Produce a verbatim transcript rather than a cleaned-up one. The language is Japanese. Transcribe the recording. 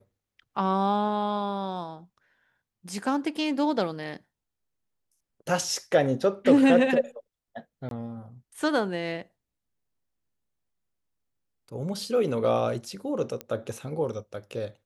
あー、時間的にどうだろうね。確かにちょっとかかっちゃいそう。うん。そうだね。と面白いのが、いちゴールだったっけ？ さん ゴールだったっけ？